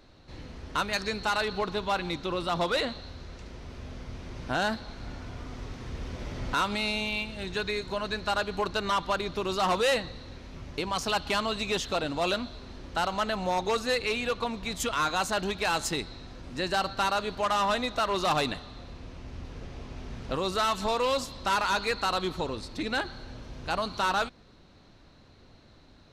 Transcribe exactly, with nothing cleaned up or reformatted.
আমি একদিন তারাবি পড়তে পারিনি, তো রোজা হবে? হ্যাঁ, আমি যদি কোনোদিন তারাবি পড়তে না পারি তো রোজা হবে? এই মাসলা কেন জিজ্ঞেস করেন বলেন? তার মানে মগজে এই রকম কিছু আগাছা ঢুকে আছে যে যার তারাবি পড়া হয়নি তার রোজা হয় না। রোজা ফরজ, তার আগে তারাবি ফরজ, ঠিক না? কারণ তারাবি